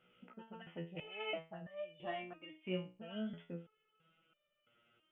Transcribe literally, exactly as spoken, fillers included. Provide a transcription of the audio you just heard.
porque eu tô nessa dieta, né? E já emagreci um tanto.